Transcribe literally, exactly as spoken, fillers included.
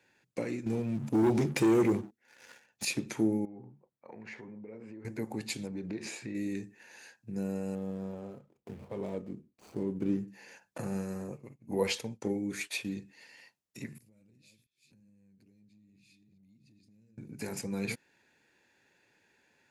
Pai, no mundo inteiro. Tipo, um show no Brasil repercutiu na B B C, na foi falado sobre a Washington Post e várias eh, grandes mídias, né, internacionais